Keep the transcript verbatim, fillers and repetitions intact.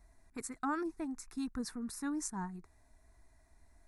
It's the only thing to keep us from suicide.